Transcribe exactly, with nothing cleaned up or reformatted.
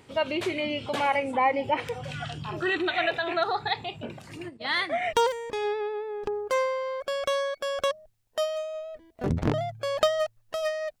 Gabi ni kumaring Dani ka. Ang gulit na kanatang loy. Yan.